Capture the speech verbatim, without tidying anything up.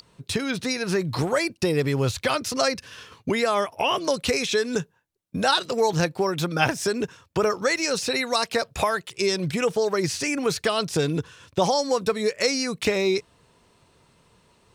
Tuesday is a great day to be a Wisconsinite. We are on location, not at the world headquarters of Madison, but at Radio City Rocket Park in beautiful Racine, Wisconsin, the home of W A U K